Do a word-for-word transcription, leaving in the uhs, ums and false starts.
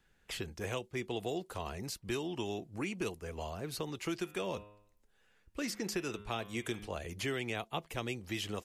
to help people of all kinds build or rebuild their lives on the truth of God. Please consider the part you can play during our upcoming Vision